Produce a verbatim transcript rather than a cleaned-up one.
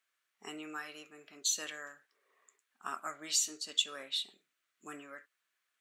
And you might even consider uh, a recent situation when you were